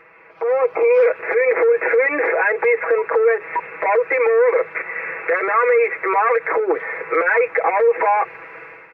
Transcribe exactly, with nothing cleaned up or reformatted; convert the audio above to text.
Hier fünf und fünf, ein bisschen Kurs Baltimore. Der Name ist Markus, Mike Alpha